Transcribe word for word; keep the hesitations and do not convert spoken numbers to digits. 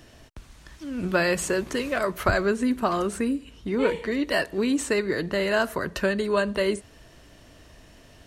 By accepting our privacy policy, you agree that we save your data for twenty-one days.